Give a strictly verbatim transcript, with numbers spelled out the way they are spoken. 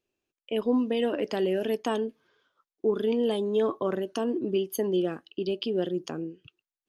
Egun bero eta lehorretan, urrin laino horretan biltzen dira, ireki berritan.